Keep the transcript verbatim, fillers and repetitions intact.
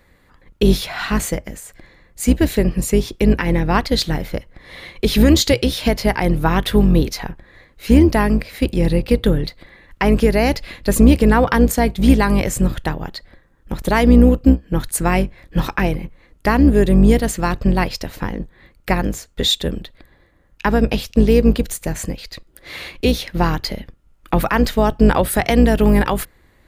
Ich hasse es. Sie befinden sich in einer Warteschleife. Ich wünschte, ich hätte ein Wartometer. Vielen Dank für Ihre Geduld. Ein Gerät, das mir genau anzeigt, wie lange es noch dauert. Noch drei Minuten, noch zwei, noch eine. Dann würde mir das Warten leichter fallen. Ganz bestimmt. Aber im echten Leben gibt's das nicht. Ich warte. Auf Antworten, auf Veränderungen, auf